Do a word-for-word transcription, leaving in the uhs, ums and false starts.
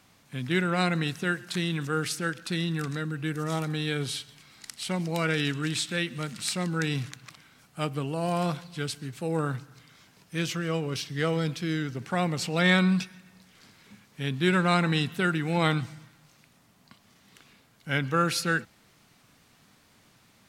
In Deuteronomy thirteen and verse thirteen, you remember Deuteronomy is somewhat a restatement, summary of the law just before Israel was to go into the promised land. In Deuteronomy thirty-one and verse thirteen,